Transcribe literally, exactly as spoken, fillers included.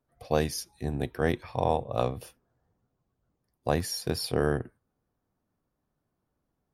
place in the great hall of Leicester